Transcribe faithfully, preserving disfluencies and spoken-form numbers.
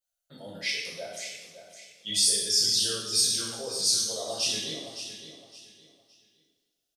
ownership of that. You say, this is your, this is your course. This is what I want you to do. I want you to do.